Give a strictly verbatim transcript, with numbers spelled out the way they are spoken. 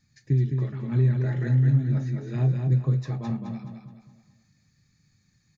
Still con Amalia Carreño en la ciudad de Cochabamba.